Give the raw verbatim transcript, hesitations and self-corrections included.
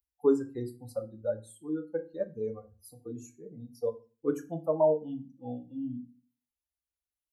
coisa que é responsabilidade sua e outra que é dela. São coisas diferentes. Ó. Vou te contar uma, um, um,